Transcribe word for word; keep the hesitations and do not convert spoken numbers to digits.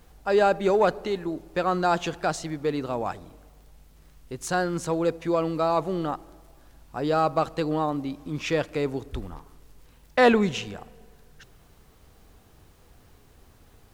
Aveva attello per andare a cercarsi più belli travagli. E senza voler più allungare la funa, aveva bartegonando in cerca di fortuna. E Luigia,